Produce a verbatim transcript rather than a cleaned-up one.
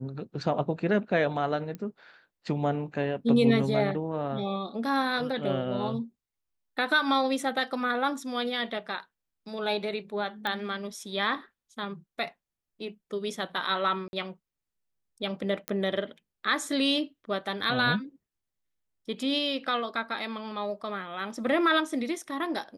Enggak, sa aku kira kayak Malang itu cuman kayak Dingin aja. pegunungan doang. Oh, enggak, enggak dong. Heeh. Kakak mau wisata ke Malang semuanya ada, Kak. Mulai dari buatan manusia sampai itu wisata alam yang yang benar-benar asli, buatan alam. Mhm. Jadi kalau kakak emang mau ke Malang, sebenarnya Malang sendiri sekarang nggak